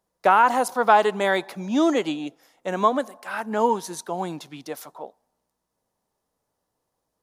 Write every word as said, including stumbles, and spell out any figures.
God has provided Mary community in a moment that God knows is going to be difficult.